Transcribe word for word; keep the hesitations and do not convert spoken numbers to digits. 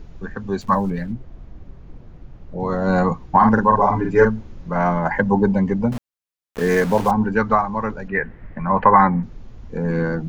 بيحبوا يسمعوا له يعني. و... وعندك برضه عمرو دياب بحبه جدا جدا. إيه برضه عمرو دياب ده على مر الأجيال، يعني هو طبعا إيه